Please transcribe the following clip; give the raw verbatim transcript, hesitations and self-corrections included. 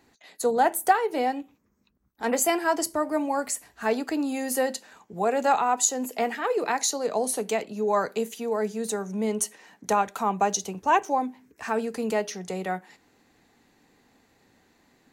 So let's dive in, understand how this program works, how you can use it, what are the options, and how you actually also get your, if you are a user of mint dot com budgeting platform, how you can get your data